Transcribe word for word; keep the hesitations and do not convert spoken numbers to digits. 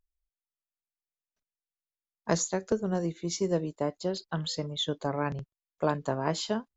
Es tracta d'un edifici d'habitatges amb semisoterrani, planta baixa,